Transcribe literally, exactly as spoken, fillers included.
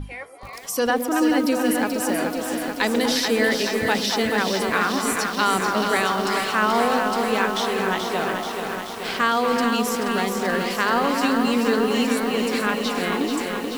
So that's what I'm going to do for this episode. I'm going to share a question that was asked um, around how do we actually let go? How do we surrender? How do we release the attachment